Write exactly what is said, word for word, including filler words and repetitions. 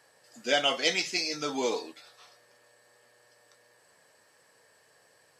than of anything in the world.